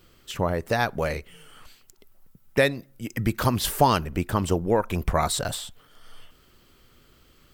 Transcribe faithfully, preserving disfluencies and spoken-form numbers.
Let's try it that way. Then it becomes fun. It becomes a working process.